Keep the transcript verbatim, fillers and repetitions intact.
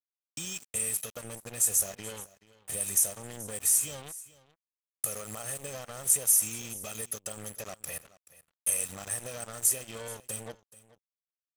y es totalmente necesario realizar una inversión, pero el margen de ganancia sí vale totalmente la pena. El margen de ganancia yo tengo